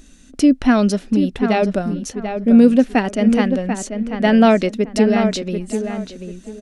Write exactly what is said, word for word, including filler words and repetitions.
two pounds of meat pounds without of bones. Meat without Remove bones. the fat and tendons, then lard it with two anchovies.